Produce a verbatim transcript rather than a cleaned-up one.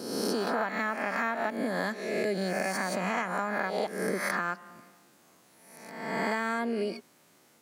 ขี่ทอดหน้าประทาวัดเหนือโดยมีประชาชนให้การต้อนรับอย่างคึกคักด้านวิ